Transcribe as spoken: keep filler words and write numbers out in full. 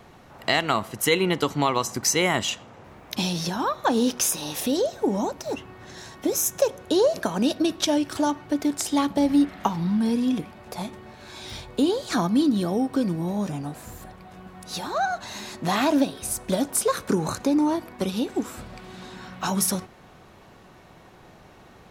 Erna, erzähl ihnen doch mal, was du gesehen hast. Ja, ich sehe viel, oder? Wisst ihr, ich gehe nicht mit Scheuklappen durchs Leben wie andere Leute. Ich habe meine Augen und Ohren offen. Ja, wer weiss, plötzlich braucht dann noch jemand Hilfe. Also